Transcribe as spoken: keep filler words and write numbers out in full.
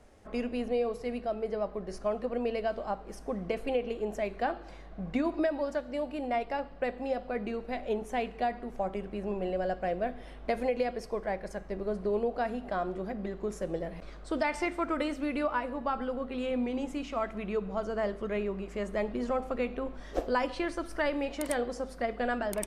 Forty rupees में या उससे भी कम में जब आपको डिस्काउंट के ऊपर मिलेगा तो आप इसको डेफिनेटली इनसाइड का ड्यूप मैं बोल सकती हूँ कि नायका प्रेपमी आपका ड्यूप है, इनसाइड का टू फोर्टी रुपीज़ में मिलने वाला प्राइमर, डेफिनेटली आप इसको ट्राई कर सकते हो बिकॉज दोनों का ही काम जो है बिल्कुल सिमिलर है। So that's it for today's video. I hope आप लोगों के लिए मिनी सी शॉर्ट वीडियो बहुत ज़्यादा हेल्पफुल रही होगी। Face then please don't forget to like share subscribe, make sure channel को सब्सक्राइब करना, बेल बटन